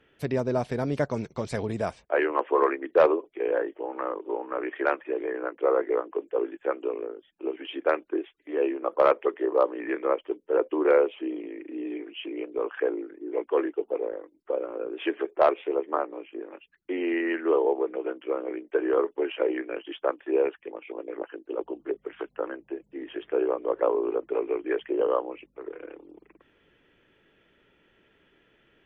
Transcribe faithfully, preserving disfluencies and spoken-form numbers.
Feria de la Cerámica con, con seguridad. Hay un aforo limitado, que hay con una, con una vigilancia, que hay en la entrada que van contabilizando los, los visitantes, y hay un aparato que va midiendo las temperaturas y, y siguiendo el gel hidroalcohólico para, para desinfectarse las manos y demás. Y luego, bueno, dentro en el interior, pues hay unas distancias que más o menos la gente la cumple perfectamente y se está llevando a cabo durante los dos días que llevamos. Eh,